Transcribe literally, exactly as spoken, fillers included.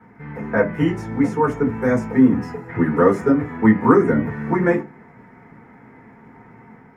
At Pete's, we source the best beans. We roast them, we brew them, we make